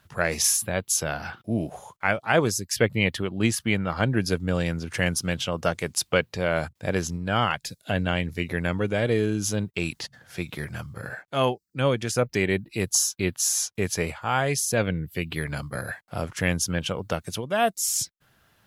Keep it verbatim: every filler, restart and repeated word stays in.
price. That's, uh, ooh, I, I was expecting it to at least be in the hundreds of millions of transdimensional ducats, but uh, that is not a nine-figure number. That is an eight-figure number. Oh, no, it just updated. It's it's it's a high seven-figure number of transdimensional ducats. Well, that's